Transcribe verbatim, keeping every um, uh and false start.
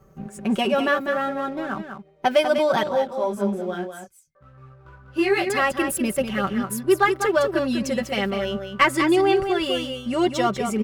And get your mouth around one now. Available at all Coles and Woolworths. Here at Tyke and Smith Accountants, we'd like to welcome you to the family. As a new employee, your job is